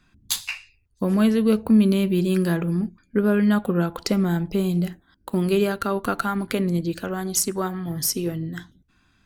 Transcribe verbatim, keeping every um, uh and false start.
Omwezi gw'ekkumi n'ebiri nga lumu luba lunaku lwa kutema mpenda ku ngeri akawuka ka mukenenya gye kalwanyisibwamu mu nsi yonna.